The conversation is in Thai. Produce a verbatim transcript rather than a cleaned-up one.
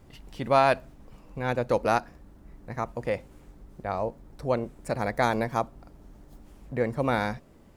คิดว่าน่าจะจบแล้วนะครับโอเคเดี๋ยวทวนสถานการณ์นะครับเดินเข้ามา